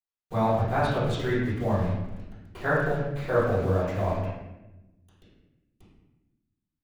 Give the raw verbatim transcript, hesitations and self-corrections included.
Well, I passed up the street before me. Careful, careful where I trod.